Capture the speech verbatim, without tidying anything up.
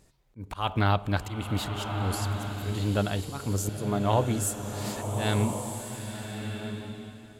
einen Partner habe, nach dem ich mich richten muss. Was würde ich denn dann eigentlich machen? Was sind so meine Hobbys? Ähm,